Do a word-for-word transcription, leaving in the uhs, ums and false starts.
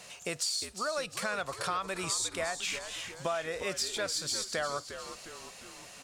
It's, it's really it's kind really of a comedy, comedy sketch, sketch, but it's just hysterical.